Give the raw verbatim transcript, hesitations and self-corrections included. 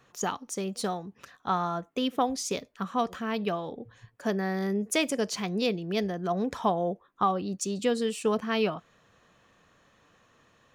找这种呃低风险，然后它有可能在这个产业里面的龙头哦，以及就是说它有